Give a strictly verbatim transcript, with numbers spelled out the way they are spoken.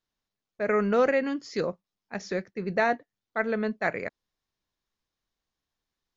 Pero no renunció a su actividad parlamentaria.